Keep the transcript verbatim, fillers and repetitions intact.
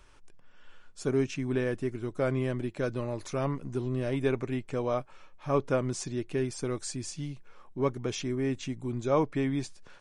سەرۆکی ویلایەتە یەکگرتووەکانی ئەمریکا دۆناڵد ترامپ دڵنیایی دەربڕی کەوە هاوتا میسریەکەی سەرۆک سیسی وەک بە شێوەیەکی گونجاو و پێویست